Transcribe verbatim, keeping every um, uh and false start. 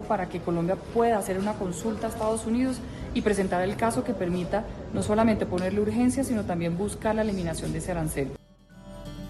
para que Colombia pueda hacer una consulta a Estados Unidos y presentar el caso que permita no solamente ponerle urgencia, sino también buscar la eliminación de ese arancel.